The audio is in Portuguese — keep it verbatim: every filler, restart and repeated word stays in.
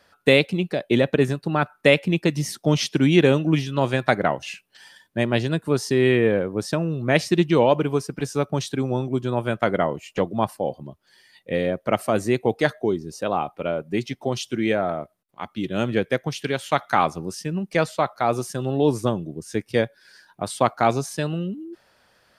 técnica, ele apresenta uma técnica de construir ângulos de noventa graus. Né? Imagina que você, você é um mestre de obra e você precisa construir um ângulo de noventa graus, de alguma forma, é, para fazer qualquer coisa, sei lá, para desde construir a, a pirâmide até construir a sua casa. Você não quer a sua casa sendo um losango, você quer a sua casa sendo um,